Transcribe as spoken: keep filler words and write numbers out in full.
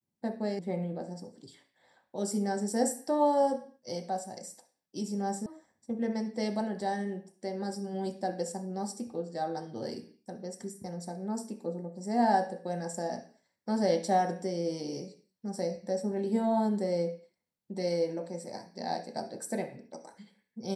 te puede ir y vas a sufrir. O si no haces esto, eh, pasa esto. Y si no haces, simplemente, bueno, ya en temas muy tal vez agnósticos, ya hablando de tal vez cristianos agnósticos o lo que sea, te pueden hacer, no sé, echar de, no sé, de su religión, de, de lo que sea, ya llegando a extremos, ¿verdad?